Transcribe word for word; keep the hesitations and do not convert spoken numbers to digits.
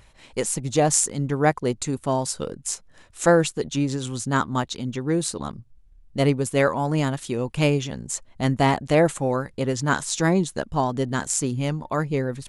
It suggests indirectly two falsehoods. First, that Jesus was not much in Jerusalem, that he was there only on a few occasions, and that, therefore, it is not strange that Paul did not see him or hear of his